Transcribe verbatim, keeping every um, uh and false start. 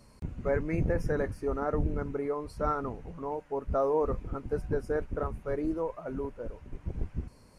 Permite seleccionar un embrión sano o no portador antes de ser transferido al útero.